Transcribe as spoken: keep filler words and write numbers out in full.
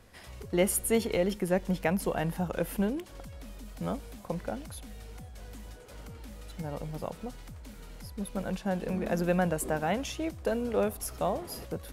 Lässt sich ehrlich gesagt nicht ganz so einfach öffnen. Ne? Kommt gar nichts. Muss man da noch irgendwas aufmachen? Das muss man anscheinend irgendwie... Also wenn man das da reinschiebt, dann läuft es raus. Das